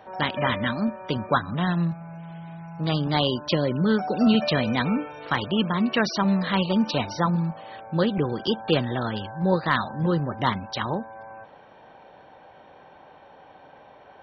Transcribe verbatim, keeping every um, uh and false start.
tại Đà Nẵng, tỉnh Quảng Nam. Ngày ngày trời mưa cũng như trời nắng, phải đi bán cho xong hai gánh chè rong mới đủ ít tiền lời mua gạo nuôi một đàn cháu.